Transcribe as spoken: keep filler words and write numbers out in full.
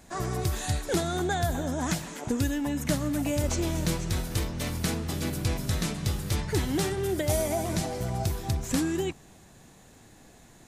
No, no, the rhythm is gonna get you.